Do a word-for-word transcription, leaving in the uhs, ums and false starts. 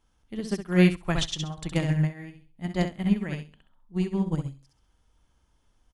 It is a grave question altogether, Mary, and at any rate we will wait.